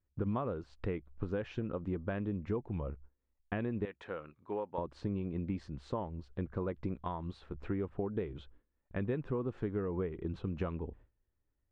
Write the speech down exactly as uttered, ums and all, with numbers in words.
The Mallas take possession of the abandoned Jokumar and in their turn go about singing indecent songs and collecting alms for three or four days, and then throw the figure away in some jungle.